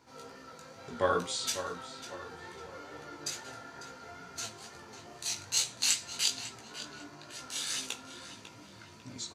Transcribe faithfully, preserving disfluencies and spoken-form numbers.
the barbs, barbs, barbs. Nice.